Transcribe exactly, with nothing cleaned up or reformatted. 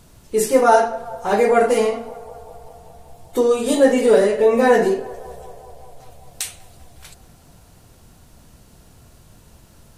इसके बाद आगे बढ़ते हैं तो ये नदी जो है गंगा नदी,